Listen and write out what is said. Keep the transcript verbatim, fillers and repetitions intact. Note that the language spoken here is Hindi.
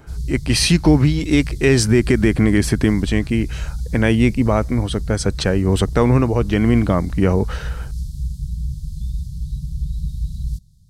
ये किसी को भी एक एज दे के देखने की स्थिति में बचें कि एन आई ए की बात में हो सकता है सच्चाई, हो सकता है उन्होंने बहुत जेन्युइन काम किया हो,